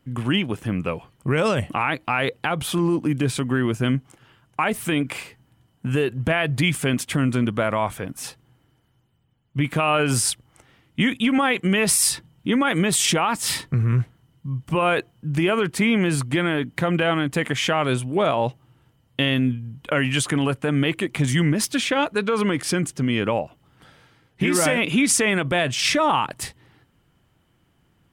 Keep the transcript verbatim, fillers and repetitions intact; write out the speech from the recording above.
agree with him, though. Really? I, I absolutely disagree with him. I think that bad defense turns into bad offense. Because you you might miss you might miss shots, mm-hmm. but the other team is gonna come down and take a shot as well. And are you just gonna let them make it because you missed a shot? That doesn't make sense to me at all. He's You're right. saying he's saying a bad shot.